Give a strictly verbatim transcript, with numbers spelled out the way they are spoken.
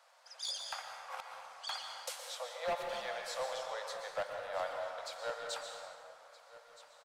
So year after year, it's always great to be back on the island. It's very, it's